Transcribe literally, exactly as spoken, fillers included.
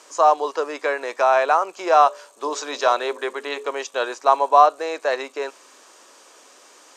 सा मुलतवी करने का ऐलान किया। दूसरी जानिब डिप्टी कमिश्नर इस्लामाबाद ने तहरीक